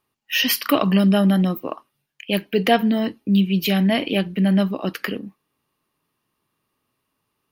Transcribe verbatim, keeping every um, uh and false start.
"Wszystko oglądał na nowo, jakby dawno nie widziane, jakby na nowo odkrył."